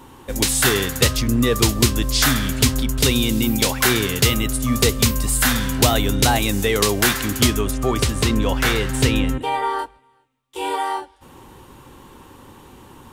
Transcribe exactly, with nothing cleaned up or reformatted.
It was said that you never will achieve. You keep playing in your head, and it's you that you deceive. While you're lying there awake, you hear those voices in your head saying,